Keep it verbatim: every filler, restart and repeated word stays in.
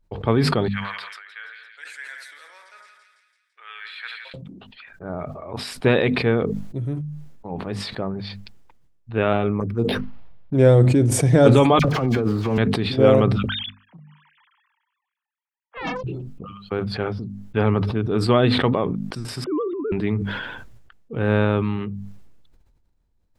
Auf Paris gar nicht erwartet. Echt, wen hättest du erwartet? Äh, ich hätte Ja, aus der Ecke, Mhm. oh, weiß ich gar nicht. Real Madrid. Ja, okay, das, ja, Also das, am Anfang der Saison hätte ich Real ja, Madrid, so jetzt ja, Real Madrid. Also ich glaube, das ist ein Ding. Ähm,